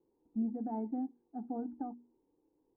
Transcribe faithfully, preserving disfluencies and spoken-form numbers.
Diese Weise erfolgt auf